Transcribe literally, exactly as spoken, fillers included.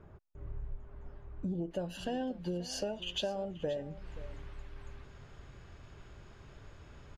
Il est un frère de Sir Charles Bell.